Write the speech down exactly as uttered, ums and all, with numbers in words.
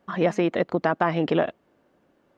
ja siitä, että kun tämä päähenkilö